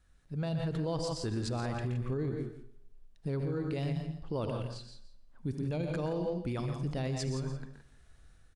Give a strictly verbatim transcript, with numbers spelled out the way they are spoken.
The men had lost the desire to improve. They were again plodders, with no goal beyond the day's work.